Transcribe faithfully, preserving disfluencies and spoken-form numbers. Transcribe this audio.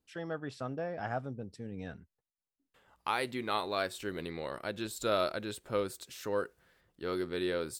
stream every Sunday? I haven't been tuning in. I do not live stream anymore. I just uh, I just post short yoga videos